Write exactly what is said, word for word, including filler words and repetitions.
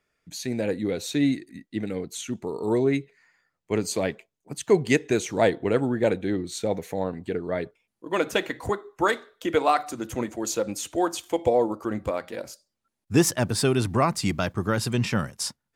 We've seen that at U S C, even though it's super early. But it's like, let's go get this right. Whatever we got to do is sell the farm and get it right. We're going to take a quick break. Keep it locked to the twenty-four seven Sports Football Recruiting Podcast. This episode is brought to you by Progressive Insurance.